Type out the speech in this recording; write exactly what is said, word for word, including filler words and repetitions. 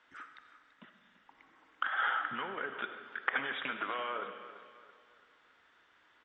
Ну, это, конечно, два